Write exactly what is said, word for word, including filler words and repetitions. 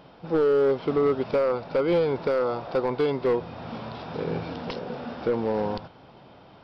Pues yo lo veo que está, está bien, está, está contento. Eh, estamos